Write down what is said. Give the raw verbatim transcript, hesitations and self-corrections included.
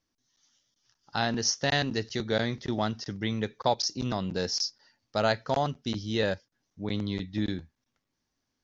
I understand that you're going to want to bring the cops in on this, but I can't be here when you do.